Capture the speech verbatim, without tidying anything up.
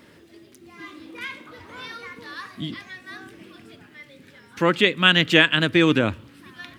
You, project manager and a builder.